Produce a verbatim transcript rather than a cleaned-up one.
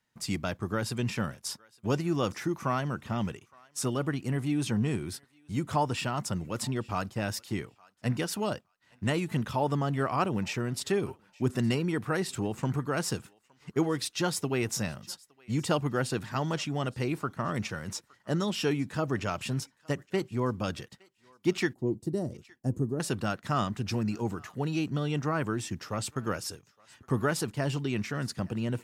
To you by Progressive Insurance. Whether you love true crime or comedy, celebrity interviews or news, you call the shots on what's in your podcast queue. And guess what? Now you can call them on your auto insurance too with the Name Your Price tool from Progressive. It works just the way it sounds. You tell Progressive how much you want to pay for car insurance, and they'll show you coverage options that fit your budget. Get your quote today at Progressive dot com to join the over twenty-eight million drivers who trust Progressive. Progressive Casualty Insurance Company and